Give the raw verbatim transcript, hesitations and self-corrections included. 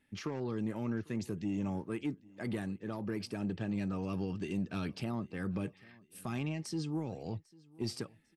controller and the owner thinks that the, you know, like it, again, it all breaks down depending on the level of the in, uh, talent there, but finance's role is to